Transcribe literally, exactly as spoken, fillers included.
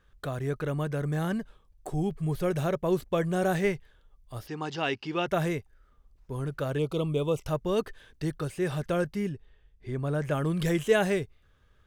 कार्यक्रमादरम्यान खूप मुसळधार पाऊस पडणार आहे असे माझ्या ऐकिवात आहे, पण कार्यक्रम व्यवस्थापक ते कसे हाताळतील हे मला जाणून घ्यायचे आहे.